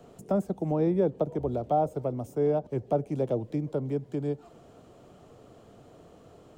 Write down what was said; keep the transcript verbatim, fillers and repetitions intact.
Instancias como ella, el Parque Por la Paz, el Balmaceda, el Parque Ilacautín también tiene